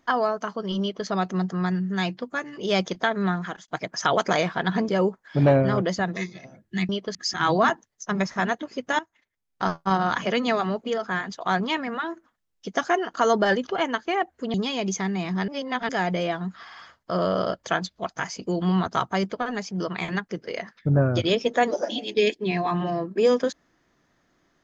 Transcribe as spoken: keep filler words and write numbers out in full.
Awal tahun ini tuh sama teman-teman. Nah itu kan ya kita memang harus pakai pesawat lah ya karena kan jauh. Nah Bener. udah sampai naik itu pesawat sampai sana tuh kita eh, akhirnya nyewa mobil kan. Soalnya memang kita kan kalau Bali tuh enaknya punyanya ya di sana ya kan. Enak kan nggak ada yang eh, transportasi umum atau apa itu kan masih belum enak gitu ya. Bener. Jadi ya kita ini deh nyewa mobil terus